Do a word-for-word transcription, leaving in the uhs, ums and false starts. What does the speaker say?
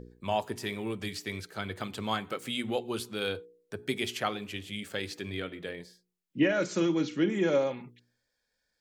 marketing, all of these things kind of come to mind. But for you, what was the the biggest challenges you faced in the early days? Yeah, so it was really um,